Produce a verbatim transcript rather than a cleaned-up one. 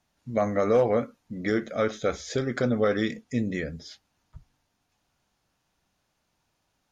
Bangalore gilt als das Silicon Valley Indiens.